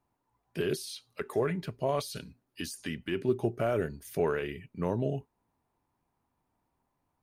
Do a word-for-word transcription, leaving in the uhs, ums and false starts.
This, according to Pawson, is the biblical pattern for a normal